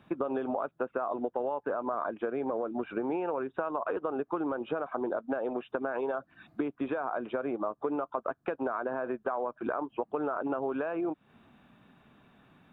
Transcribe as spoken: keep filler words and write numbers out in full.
أيضا للمؤسسة المتواطئة مع الجريمة والمجرمين، ورسالة أيضا لكل من جنح من أبناء مجتمعنا باتجاه الجريمة. كنا قد أكدنا على هذه الدعوة في الأمس وقلنا أنه لا يمكن